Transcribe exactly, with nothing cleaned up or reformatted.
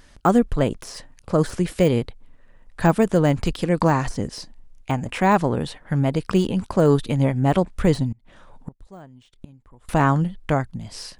Other plates, closely fitted, covered the lenticular glasses, and the travelers, hermetically enclosed in their metal prison, were plunged in profound darkness.